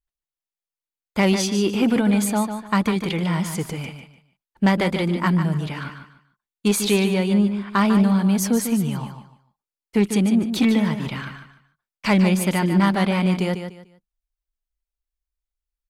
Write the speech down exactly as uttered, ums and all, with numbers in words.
다윗이 헤브론에서 아들들을 낳았으되 맏아들은 암논이라. 이스라엘 여인 아히노함의 소생이요 둘째는 길르압이라. 갈멜 사람 나발의 아내 되었